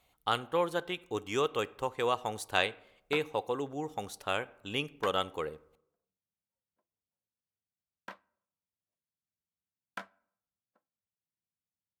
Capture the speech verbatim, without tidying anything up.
আন্তৰ্জাতিক অডিঅ' তথ্য সেৱা সংস্থাই এই সকলোবোৰ সংস্থাৰ লিংক প্ৰদান কৰে।